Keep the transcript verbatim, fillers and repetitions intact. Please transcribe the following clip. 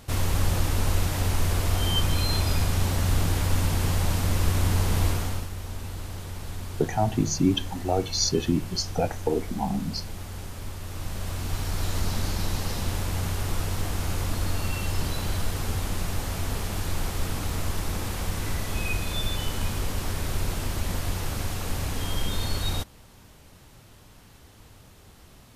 The county seat and largest city is Thetford Mines.